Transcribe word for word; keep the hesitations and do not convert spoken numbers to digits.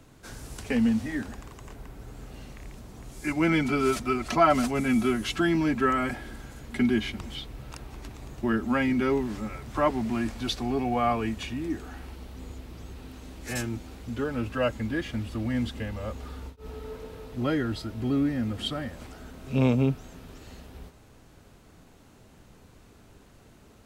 came in here. It went into the, the climate went into extremely dry conditions where it rained over uh, probably just a little while each year. And during those dry conditions, the winds came up, layers that blew in of sand. Mm-hmm.